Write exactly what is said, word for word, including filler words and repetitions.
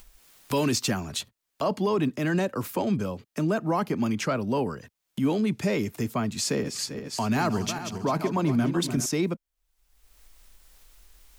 Bonus challenge. Upload an internet or phone bill and let Rocket Money try to lower it. You only pay if they find you say it. On average, Rocket Money members can save